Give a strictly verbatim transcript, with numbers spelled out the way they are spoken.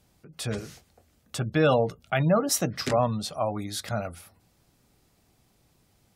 to to build, I noticed the drums always kind of